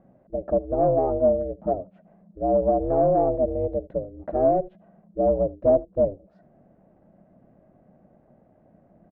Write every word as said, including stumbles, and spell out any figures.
They could no longer reproach. They were no longer needed to encourage. They were dead things.